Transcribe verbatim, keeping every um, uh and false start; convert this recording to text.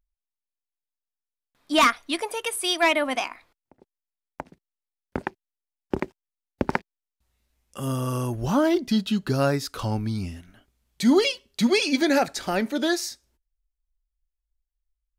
Yeah, you can take a seat right over there. Uh, why did you guys call me in? Do we? Do we even have time for this?